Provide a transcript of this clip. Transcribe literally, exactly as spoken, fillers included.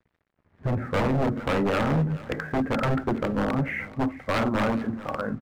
In folgenden zwei Jahren wechselte André Savage noch dreimal den Verein.